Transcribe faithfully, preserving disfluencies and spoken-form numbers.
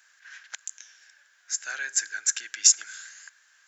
старые цыганские песни